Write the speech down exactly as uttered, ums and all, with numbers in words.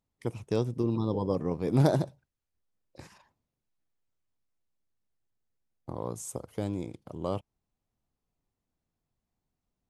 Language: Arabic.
كانت احتياطي طول ما انا بدرب هنا. هو السقف يعني الله.